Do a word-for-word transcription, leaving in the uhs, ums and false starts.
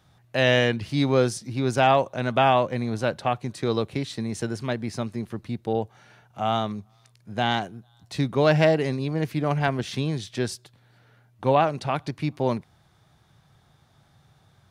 and he was he was out and about, and he was at talking to a location. He said this might be something for people um, that to go ahead, and even if you don't have machines, just go out and talk to people and